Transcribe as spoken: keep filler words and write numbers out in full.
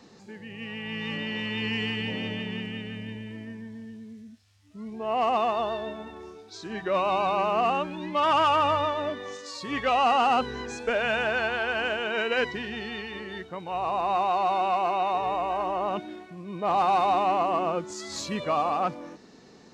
Cigat, cigat, speletic man, cigat.